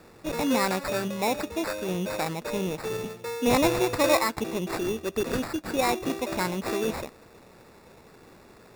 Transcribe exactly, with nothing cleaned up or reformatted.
and monitor multiple screens simultaneously. Manage your total occupancy with the A C T I Peak Accounting solution.